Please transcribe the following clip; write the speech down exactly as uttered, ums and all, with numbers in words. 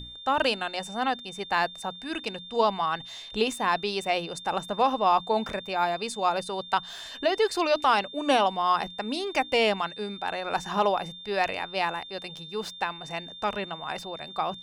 tarinan, ja sä sanoitkin sitä, että sä oot pyrkinyt tuomaan lisää biiseihin just tällaista vahvaa konkretiaa ja visuaalisuutta. Löytyykö sulla jotain unelmaa, että minkä teeman ympärillä sä haluaisit pyöriä vielä jotenkin just tämmöisen tarinamaisuuden kautta?